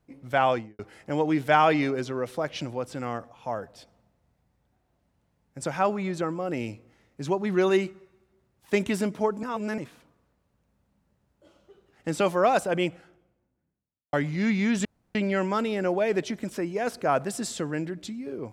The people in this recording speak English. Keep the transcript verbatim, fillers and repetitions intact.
value. And what we value is a reflection of what's in our heart. And so how we use our money is what we really think is important in life. And so for us, I mean, are you using your money in a way that you can say, yes, God, this is surrendered to you?